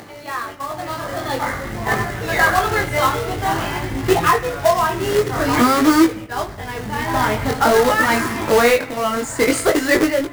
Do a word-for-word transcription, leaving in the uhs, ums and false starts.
Yeah, all the models are like, like I want to wear socks with them. See, I think all I need for you is a belt, and I would lie. Oh my, wait, hold on, seriously, zoom in.